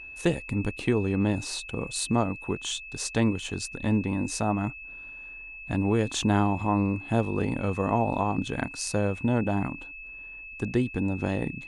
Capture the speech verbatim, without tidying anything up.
thick and peculiar mist or smoke which distinguishes the Indian summer, and which now hung heavily over all objects, served, no doubt, to deepen the vague